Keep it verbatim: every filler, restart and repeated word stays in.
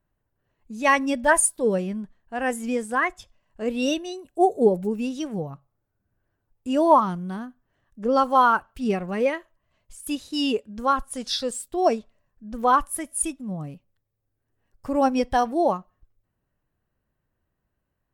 Я недостоин развязать ремень у обуви его. Иоанна, глава первая, стихи двадцать шесть - двадцать семь. Кроме того,